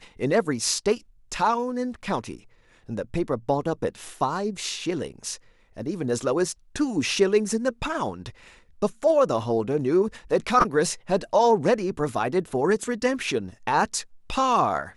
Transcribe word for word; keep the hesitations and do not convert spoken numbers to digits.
in every state, town, and county, and the paper bought up at five shillings, and even as low as two shillings in the pound, before the holder knew that Congress had already provided for its redemption at par.